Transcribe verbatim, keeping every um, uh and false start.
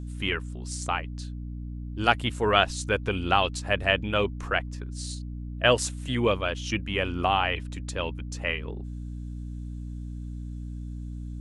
fearful sight. Lucky for us that the louts had had no practice, else few of us should be alive to tell the tale.